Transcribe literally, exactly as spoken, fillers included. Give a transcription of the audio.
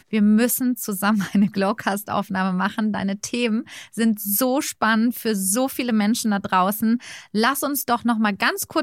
wir müssen zusammen eine Glowcast-Aufnahme machen. Deine Themen sind so spannend für so viele Menschen da draußen. Lass uns doch noch mal ganz kurz